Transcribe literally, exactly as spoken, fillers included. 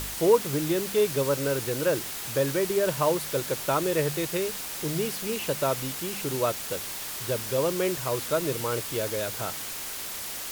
Fort William के governor general Belvedere house Calcutta में रहते थे उन्नीसवीं शताब्दी की शुरुआत तक, जब गवर्नमेंट हाउस का निर्माण किया गया था।